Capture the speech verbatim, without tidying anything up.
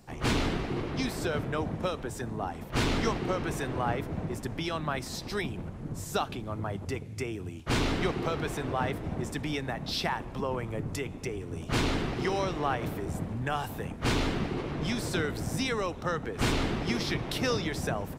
You serve no purpose in life. Your purpose in life is to be on my stream, sucking on my dick daily. Your purpose in life is to be in that chat blowing a dick daily. Your life is nothing. You serve zero purpose. You should kill yourself